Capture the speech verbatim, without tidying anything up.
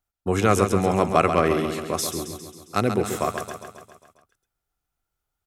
Možná za to mohla barva jejich pasů, anebo fakt,